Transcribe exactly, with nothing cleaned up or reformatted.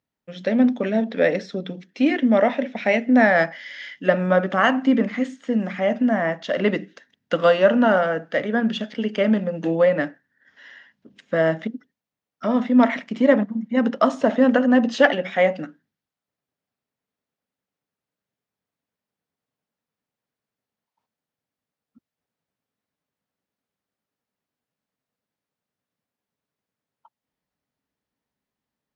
مش دايمًا كلّها بتبقى أسود، وكتير مراحل في حياتنا لمّا بتعدّي بنحس إن حياتنا اتشقلبت، اتغيّرنا تقريبًا بشكل كامل من جوانا، ففي آه، في مراحل كتيرة بنعدّي فيها بتأثّر فينا لدرجة إنها بتشقلب حياتنا.